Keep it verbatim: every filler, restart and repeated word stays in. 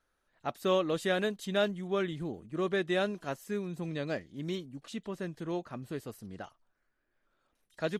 앞서 러시아는 지난 유월 이후 유럽에 대한 가스 운송량을 이미 육십 퍼센트로 감소했었습니다. 가즈